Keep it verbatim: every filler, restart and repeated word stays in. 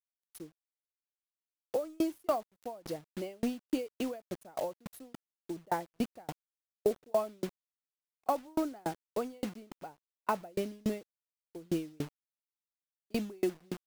Onye isi ọkụkọ ọja na-enwe ike iwepụta ọtụtụ ụda dịka okwu ọnụ. Ọ bụrụ na onye dị mkpa abanye n'ime ohere ịgba egwu